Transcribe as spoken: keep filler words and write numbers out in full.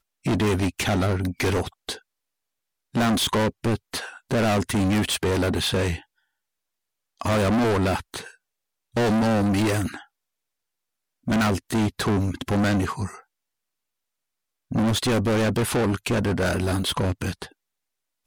i det vi kallar grått. Landskapet där allting utspelade sig har jag målat om och om igen, men alltid tomt på människor. Nu måste jag börja befolka det där landskapet.